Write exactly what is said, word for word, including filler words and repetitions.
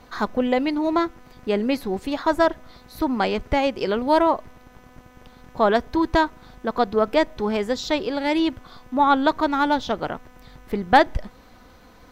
كل منهما يلمسه في حذر ثم يبتعد إلى الوراء. قالت توتة: لقد وجدت هذا الشيء الغريب معلقا على شجرة. في البدء